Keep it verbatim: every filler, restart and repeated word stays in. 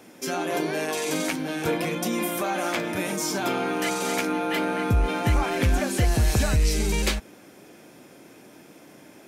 Pensare a lei, perché ti farà pensare a lei.